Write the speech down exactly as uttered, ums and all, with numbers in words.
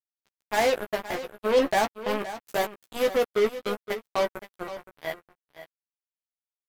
Teil oder Funktion davon, dass Tiere durch den Kakao gezogen werden.